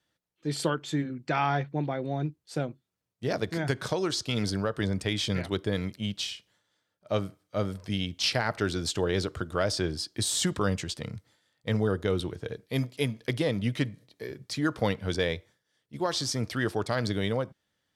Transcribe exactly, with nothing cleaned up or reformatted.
they start to die one by one. So yeah, the yeah. the color schemes and representations yeah. within each of of the chapters of the story as it progresses is super interesting, and where it goes with it. And and again, you could, uh, to your point, Jose, you can watch this thing three or four times and go, you know what?